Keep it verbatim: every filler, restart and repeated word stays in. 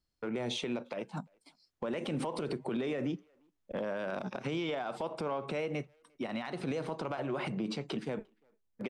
وليها الشله بتاعتها. ولكن فتره الكليه دي آه، هي فتره كانت، يعني عارف اللي هي فتره بقى الواحد بيتشكل فيها